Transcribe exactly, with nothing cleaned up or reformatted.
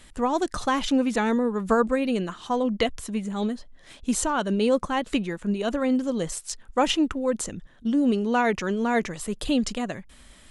Through all the clashing of his armour reverberating in the hollow depths of his helmet, he saw the mail-clad figure from the other end of the lists, rushing towards him, looming larger and larger as they came together.